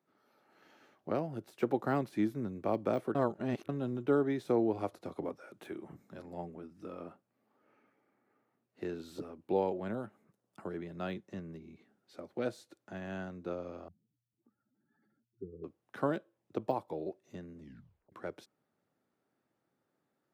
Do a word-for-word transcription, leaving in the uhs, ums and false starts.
Well, it's Triple Crown season, and Bob Baffert in the Derby, so we'll have to talk about that too, along with uh, his uh, blowout winner, Arabian Night in the Southwest, and uh, the current debacle in the preps.